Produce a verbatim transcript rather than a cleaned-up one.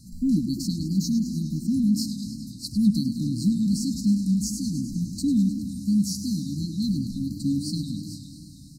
Speed, acceleration, and performance. Sprinting from zero to sixty in seven point two and steady at eleven point two seconds.